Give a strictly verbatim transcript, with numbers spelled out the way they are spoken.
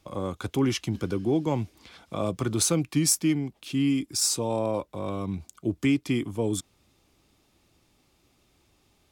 uh, katoliškim pedagogom, uh, predvsem tistim, ki so um, vpeti v vzgojo.